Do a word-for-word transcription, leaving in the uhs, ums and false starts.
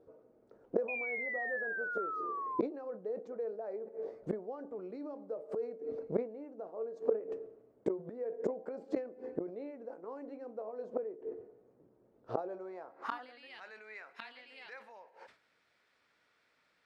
Therefore, my dear brothers and sisters, in our day-to-day life, if we want to live up the faith, we need the Holy Spirit. To be a true Christian, you need the anointing of the Holy Spirit. Hallelujah. Hallelujah. Hallelujah. Hallelujah. Therefore,